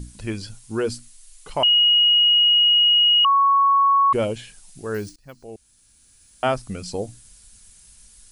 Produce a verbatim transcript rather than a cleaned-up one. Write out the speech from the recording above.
his wrist caught gush where his temple blast missile